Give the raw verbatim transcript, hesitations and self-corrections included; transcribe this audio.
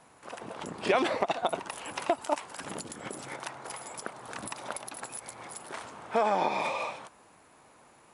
Jammer!